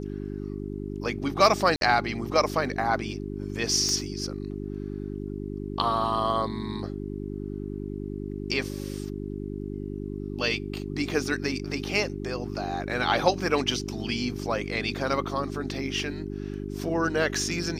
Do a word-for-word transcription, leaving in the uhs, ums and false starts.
Like, we've got to find Abby, and we've got to find Abby this season. Um, if, like, because they they can't build that, and I hope they don't just leave, like, any kind of a confrontation for next season,